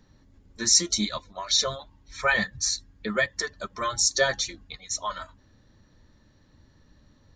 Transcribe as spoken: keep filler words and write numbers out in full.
The city of Marchand, France, erected a bronze statue in his honor.